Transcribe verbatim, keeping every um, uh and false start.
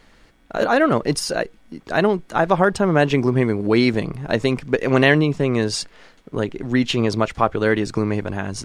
I, I don't know. It's I, I don't. I have a hard time imagining Gloomhaven waving. I think, but when anything is like reaching as much popularity as Gloomhaven has,